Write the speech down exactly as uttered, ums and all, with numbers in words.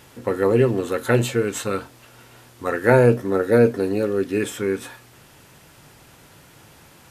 Поговорил, но заканчивается. Моргает, моргает, на нервы действует.